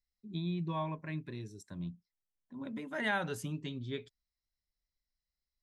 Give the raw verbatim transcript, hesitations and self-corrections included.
e dou aula para empresas também. Então é bem variado, assim, tem dia